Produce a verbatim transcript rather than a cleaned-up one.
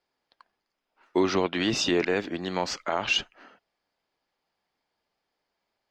Aujourd'hui s'y élève une immense arche,